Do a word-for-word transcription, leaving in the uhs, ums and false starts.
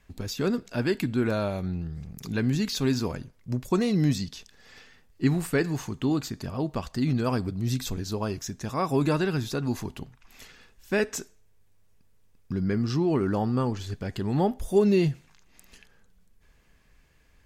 vous passionne, avec de la, de la musique sur les oreilles. Vous prenez une musique, et vous faites vos photos, et cetera. Vous partez une heure avec votre musique sur les oreilles, et cetera. Regardez le résultat de vos photos. Faites le même jour, le lendemain, ou je ne sais pas à quel moment, prenez